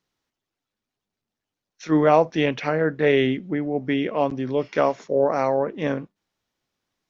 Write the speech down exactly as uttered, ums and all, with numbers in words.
Throughout the entire day we will be on the lookout for our enemy.